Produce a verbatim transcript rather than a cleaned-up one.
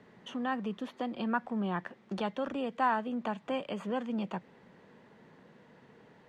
Gaixotasunak dituzten emakumeak, jatorri eta adin tarte ezberdinetakoak.